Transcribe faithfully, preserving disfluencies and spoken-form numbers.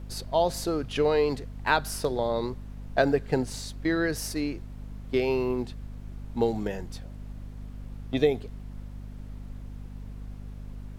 also joined Absalom, and the conspiracy gained momentum. You think